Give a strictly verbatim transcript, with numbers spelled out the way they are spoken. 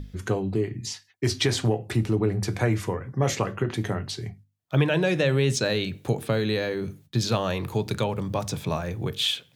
gold is. It's just what people are willing to pay for it, much like cryptocurrency. I mean, I know there is a portfolio design called the Golden Butterfly, which